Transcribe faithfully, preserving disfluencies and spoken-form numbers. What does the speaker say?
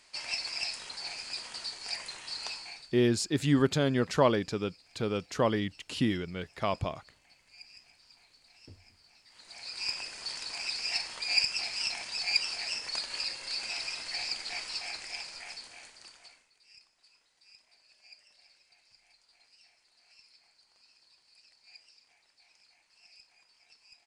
is if you return your trolley to the to the trolley queue in the car park.